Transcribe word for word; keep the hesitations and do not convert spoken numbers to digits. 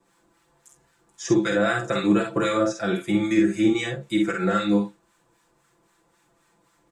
Superadas tan duras pruebas, al fin Virginia y Fernando